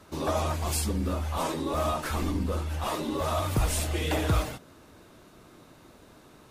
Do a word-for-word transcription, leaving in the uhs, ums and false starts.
Allah, aslında Allah, kanımda Allah, hasbi